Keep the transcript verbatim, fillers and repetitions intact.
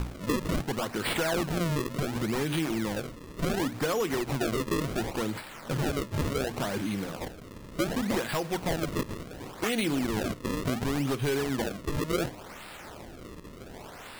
They talk about their strategy when it comes to managing email, how they delegate to their different systems, and how they prioritize email. This would be a helpful conversation for any leader who dreams of hitting that.